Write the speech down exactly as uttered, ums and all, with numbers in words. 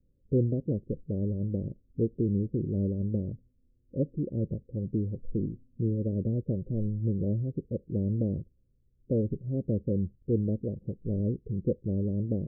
ทุนรับหลักเจ็ดร้อยล้านบาทโดยปีนี้สี่ร้อยล้านบาท เอฟ ที ไอ ปักธงปีหกสิบสี่มีรายได้ สองพันหนึ่งร้อยห้าสิบเอ็ดล้านบาทโต สิบห้าเปอร์เซ็นต์ ทุนรับหลักหกร้อยถึงเจ็ดร้อยล้านบาท